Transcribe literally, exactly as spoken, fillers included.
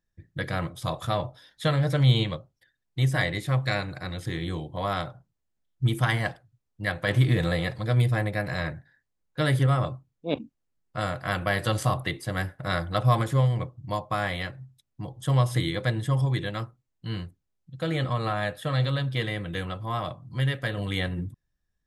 โดยการแบบสอบเข้าช่วงนั้นก็จะมีแบบนิสัยที่ชอบการอ่านหนังสืออยู่เพราะว่ามีไฟอะอยากไปที่อื่นอะไรเงี้ยมันก็มีไฟในการอ่านก็เลยคิดว่าแบบอืมอ่าอ่านไปจนสอบติดใช่ไหมอ่าแล้วพอมาช่วงแบบมปลายเงี้ยมช่วงมสี่ก็เป็นช่วงโควิดด้วยเนาะอืมก็เรียนออนไลน์ช่วงนั้นก็เริ่มเกเรเหมือนเดิมแล้วเพราะว่าแบบไม่ได้ไปโรงเรียน